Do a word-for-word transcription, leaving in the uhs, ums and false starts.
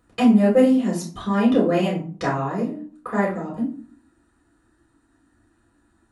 "And nobody has pined away and died?" cried Robin.